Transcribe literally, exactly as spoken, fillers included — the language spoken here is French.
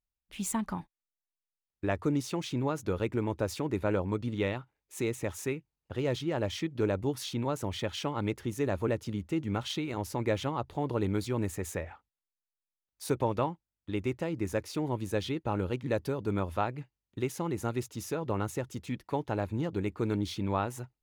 puis cinq ans. La Commission chinoise de réglementation des valeurs mobilières, C S R C, réagit à la chute de la bourse chinoise en cherchant à maîtriser la volatilité du marché et en s'engageant à prendre les mesures nécessaires. Cependant, les détails des actions envisagées par le régulateur demeurent vagues, laissant les investisseurs dans l'incertitude quant à l'avenir de l'économie chinoise,